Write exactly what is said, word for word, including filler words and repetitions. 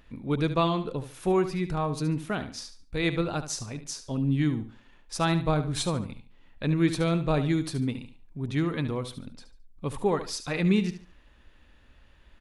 with a bond of forty thousand francs, payable at sight on you, signed by Busoni, and returned by you to me, with your endorsement. Of course, I immediately...